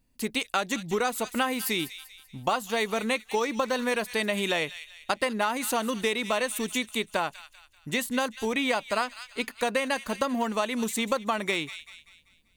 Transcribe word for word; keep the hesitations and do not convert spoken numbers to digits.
ਸਥਿਤੀ ਅੱਜ ਇੱਕ ਬੁਰਾ ਸੁਪਨਾ ਹੀ ਸੀ। ਬੱਸ ਡਰਾਈਵਰ ਨੇ ਕੋਈ ਬਦਲਵੇਂ ਰਸਤੇ ਨਹੀਂ ਲਏ ਅਤੇ ਨਾ ਹੀ ਸਾਨੂੰ ਦੇਰੀ ਬਾਰੇ ਸੂਚਿਤ ਕੀਤਾ, ਜਿਸ ਨਾਲ ਪੂਰੀ ਯਾਤਰਾ ਇੱਕ ਕਦੇ ਨਾ ਖ਼ਤਮ ਹੋਣ ਵਾਲੀ ਮੁਸੀਬਤ ਬਣ ਗਈ।